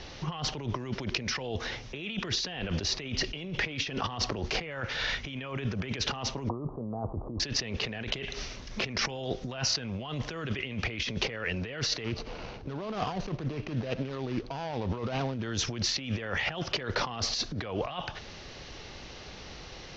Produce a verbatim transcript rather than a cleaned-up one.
Hospital group would control eighty percent of the state's inpatient hospital care. He noted the biggest hospital groups in Massachusetts and Connecticut control less than one-third of inpatient care in their states. Noronha also predicted that nearly all of Rhode Islanders would see their health care costs go up.